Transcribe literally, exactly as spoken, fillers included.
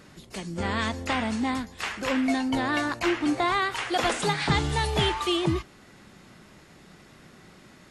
Ika na, tara na, doon na nga ang punta. Labas lahat ng ngipin.